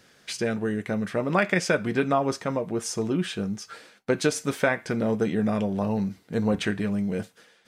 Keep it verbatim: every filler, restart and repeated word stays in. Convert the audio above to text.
understand where you're coming from. And like I said, we didn't always come up with solutions, but just the fact to know that you're not alone in what you're dealing with.